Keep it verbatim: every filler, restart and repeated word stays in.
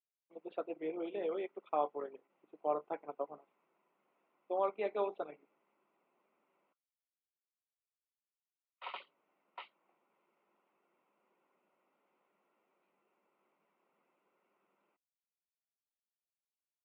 বন্ধুদের সাথে বের হইলে ওই একটু খাওয়া পড়ে গেছে, কিছু করার থাকে না তখন আর। তোমার কি একই অবস্থা নাকি?